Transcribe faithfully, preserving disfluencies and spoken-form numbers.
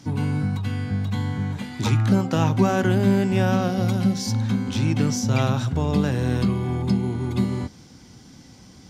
De cantar guaranias, de dançar bolero.